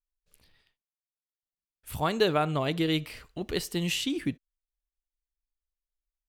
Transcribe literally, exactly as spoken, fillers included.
Freunde waren neugierig, ob es den Skihütten